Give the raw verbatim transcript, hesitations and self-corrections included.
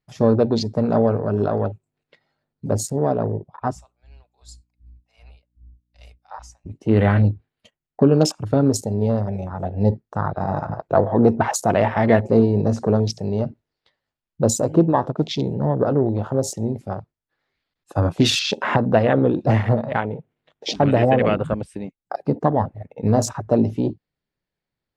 مش هو ده الجزء التاني الأول ولا الأول؟ بس هو لو حصل منه جزء تاني هيبقى أحسن بكتير يعني. كل الناس حرفيا مستنياه يعني على النت، على لو جيت بحثت على أي حاجة هتلاقي الناس كلها مستنياه. بس أكيد ما أعتقدش إن هو بقاله خمس سنين ف... فمفيش حد هيعمل يعني مفيش حد يعمل إيه تاني بعد هيعمل. خمس سنين؟ أكيد طبعا يعني الناس حتى اللي فيه